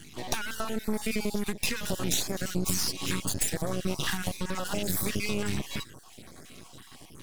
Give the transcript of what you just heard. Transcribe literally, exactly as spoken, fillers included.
I'm reading the conscience, tell me how I feel.